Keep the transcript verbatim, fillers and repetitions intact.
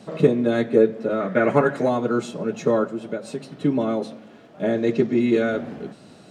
Can uh, get uh, about one hundred kilometers on a charge, which is about sixty-two miles, and they could be uh,